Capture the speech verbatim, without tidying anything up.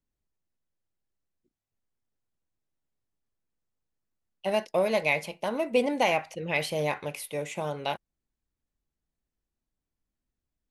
Evet, öyle gerçekten ve benim de yaptığım her şeyi yapmak istiyor şu anda.